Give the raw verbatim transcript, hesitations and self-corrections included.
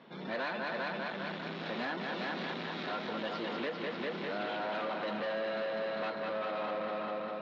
merah dengan akomodasi split, lavender